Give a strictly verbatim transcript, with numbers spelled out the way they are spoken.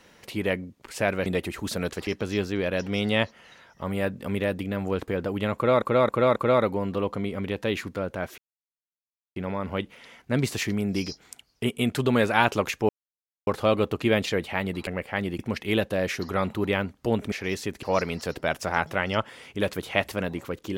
hírek szerve, mindegy, hogy huszonöt vagy képezi az ő eredménye, ami ed, amire eddig nem volt példa. Ugyanakkor arra, arra, arra, arra gondolok, ami, amire te is utaltál finoman, hogy nem biztos, hogy mindig... Én, én tudom, hogy az átlag sport hallgató kíváncsi, hogy hányadik, meg hányadik. Most élete első Grand Tourján pont is részét harmincöt perc a hátránya, illetve egy hetvenedik vagy